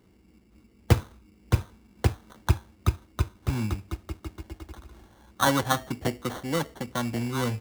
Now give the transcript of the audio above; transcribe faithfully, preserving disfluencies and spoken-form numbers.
Hmm. I would have to take this list if I'm being you.